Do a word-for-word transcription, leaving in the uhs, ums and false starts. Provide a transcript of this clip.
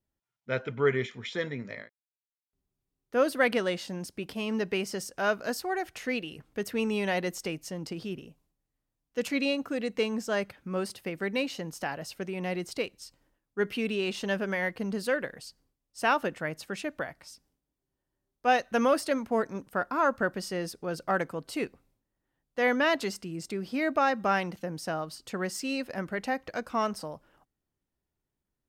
that the British were sending there. Those regulations became the basis of a sort of treaty between the United States and Tahiti. The treaty included things like most favored nation status for the United States, repudiation of American deserters, salvage rights for shipwrecks. But the most important for our purposes was Article two. Their Majesties do hereby bind themselves to receive and protect a consul